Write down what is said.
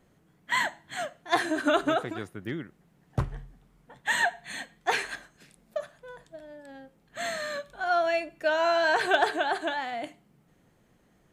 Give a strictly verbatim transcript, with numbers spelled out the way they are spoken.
Looks like just the dude. Oh my god.